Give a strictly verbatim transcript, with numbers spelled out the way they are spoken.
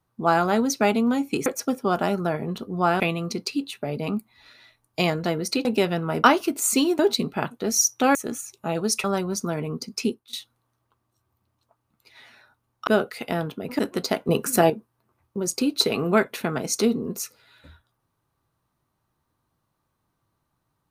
while I was writing my thesis with what I learned while training to teach writing, and I was teaching given my I could see the coaching practice start I was while I was learning to teach. Book and my the techniques I was teaching worked for my students.